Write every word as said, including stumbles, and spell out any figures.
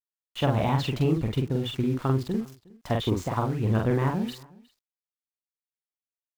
Shall I ascertain particulars for you, Constance, touching salary and other matters?